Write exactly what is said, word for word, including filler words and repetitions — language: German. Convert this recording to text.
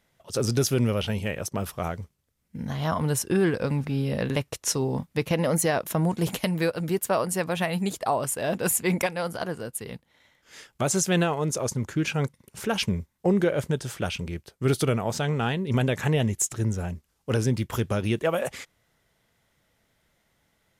Also das würden wir wahrscheinlich ja erstmal fragen. Naja, um das Öl irgendwie leckt so. Wir kennen uns ja, vermutlich kennen wir, wir zwar uns ja wahrscheinlich nicht aus, ja? Deswegen kann er uns alles erzählen. Was ist, wenn er uns aus einem Kühlschrank Flaschen, ungeöffnete Flaschen gibt? Würdest du dann auch sagen, nein? Ich meine, da kann ja nichts drin sein. Oder sind die präpariert? Ja, aber